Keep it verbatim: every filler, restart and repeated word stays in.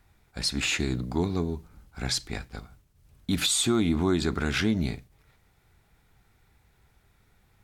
освещает голову распятого. И все его изображение